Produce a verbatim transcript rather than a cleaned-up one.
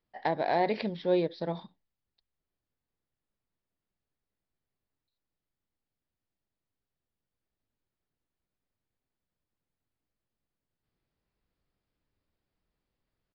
ابقى رخم شويه بصراحه.